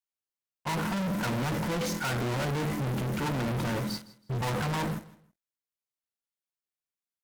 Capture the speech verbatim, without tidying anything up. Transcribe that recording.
Often, the metrics are divided into two methods: bottom-up